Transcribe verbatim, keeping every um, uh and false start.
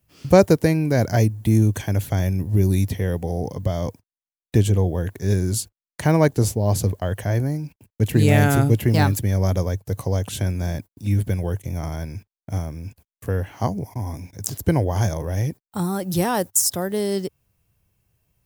But the thing that I do kind of find really terrible about digital work is kind of like this loss of archiving, which reminds yeah. which reminds yeah. me a lot of like the collection that you've been working on um, for how long? It's it's been a while, right? Uh, yeah, it started